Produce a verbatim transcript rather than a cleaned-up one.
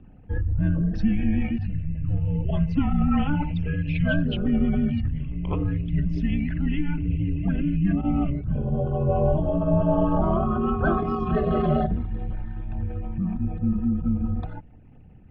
Once around the church meet, I can see clearly when you're gone.